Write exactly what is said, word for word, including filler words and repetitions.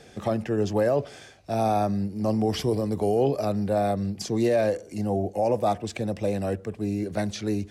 the counter as well, um, none more so than the goal. And um, so, yeah, you know, all of that was kind of playing out, but we eventually